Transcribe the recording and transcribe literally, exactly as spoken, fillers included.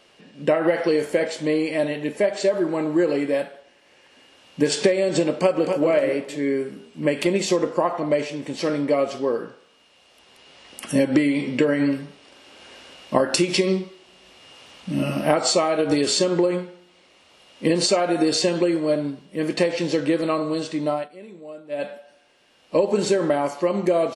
directly affects me, and it affects everyone really that, that stands in a public way to make any sort of proclamation concerning God's Word. It would be during our teaching, uh, outside of the assembly, inside of the assembly when invitations are given on Wednesday night. Anyone that opens their mouth from God's